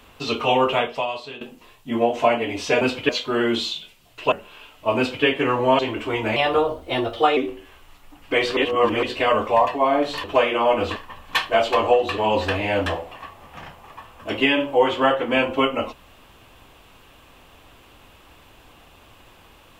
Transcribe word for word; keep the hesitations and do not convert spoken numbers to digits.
This is a Kohler type faucet. You won't find any set this particular screws. On this particular one, in between the handle and the plate, basically it's counterclockwise. The plate on is that's what holds as well as the handle. Again, always recommend putting a